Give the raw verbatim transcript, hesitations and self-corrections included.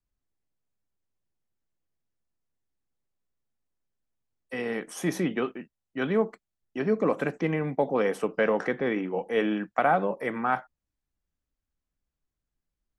Eh, sí, sí, yo, yo digo, que- yo digo que los tres tienen un poco de eso, pero ¿qué te digo? El Prado es más